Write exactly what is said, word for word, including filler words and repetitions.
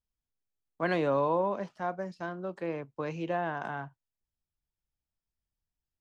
Bueno, yo estaba pensando que puedes ir a, a-